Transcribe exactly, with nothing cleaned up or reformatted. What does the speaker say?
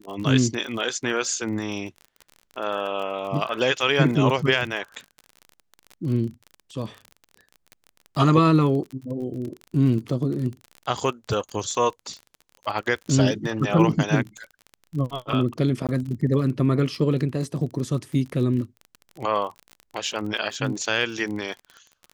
إمم. ناقصني ناقصني بس إني آآ ألاقي طريقة إني أروح بيها هناك. إمم، صح. أنا آخُد بقى لو لو إمم، تاخد إيه؟ آخُد كورسات وحاجات إمم، تساعدني إني أروح هناك. آه، أنا أ باتكلّم في حاجات زي كده بقى، أنت مجال شغلك أنت عايز تاخد كورسات فيه الكلام ده. آه، عشان عشان إمم. يسهّل لي إني